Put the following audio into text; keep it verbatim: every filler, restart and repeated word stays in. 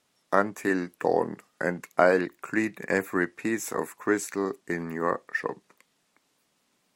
until dawn, and I'll clean every piece of crystal in your shop.